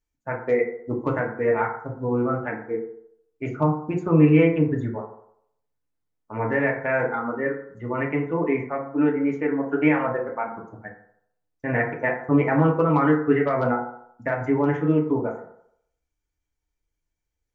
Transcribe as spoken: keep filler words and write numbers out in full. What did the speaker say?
থাকবে, দুঃখ থাকবে, রাগ থাকবে, অভিমান থাকবে। এই সব কিছু মিলিয়েই কিন্তু জীবন। আমাদের একটা আমাদের জীবনে কিন্তু এই সবগুলো জিনিসের মধ্য দিয়ে আমাদেরকে পার করতে হয়। তাই না? এক- এক- তুমি এমন কোনো মানুষ খুঁজে পাবে না যার জীবনে শুধু সুখ আছে।